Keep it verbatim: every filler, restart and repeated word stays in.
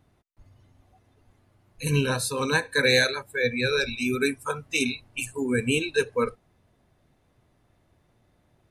En la zona crea la Feria del Libro Infantil y Juvenil de Puerto Rico.